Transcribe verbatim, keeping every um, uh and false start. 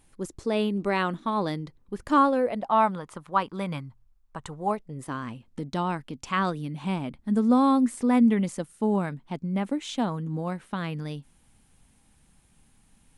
was plain brown holland, with collar and armlets of white linen. But to Wharton's eye, the dark Italian head and the long slenderness of form had never shone more finely.